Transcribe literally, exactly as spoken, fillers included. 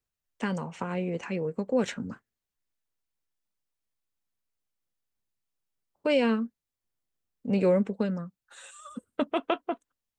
大脑发育它有一个过程嘛。会呀，那有人不会吗？